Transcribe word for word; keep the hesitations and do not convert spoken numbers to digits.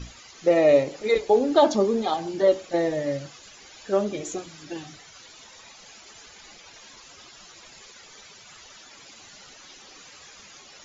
네, 그게 뭔가 적응이 안 돼, 네, 그런 게 있었는데,